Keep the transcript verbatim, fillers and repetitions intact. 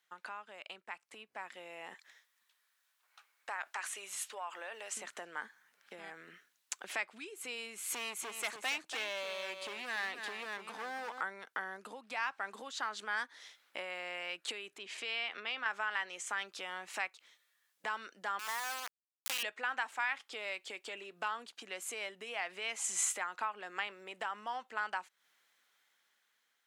encore euh, impactée par, euh, par, par ces histoires-là, là, certainement. Mm. Euh, Fait que oui, c'est, c'est, c'est, c'est certain, certain que, qu'il y a eu un, qu'il y a eu un, gros, un, un gros gap, un gros changement euh, qui a été fait même avant l'année cinq. Hein. Fait que dans, dans mon... Le plan d'affaires que, que, que les banques puis le C L D avaient, c'était encore le même. Mais dans mon plan d'affaires,